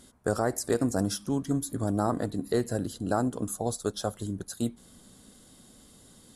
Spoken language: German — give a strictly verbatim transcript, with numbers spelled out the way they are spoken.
Bereits während seines Studiums übernahm er den elterlichen land- und forstwirtschaftlichen Betrieb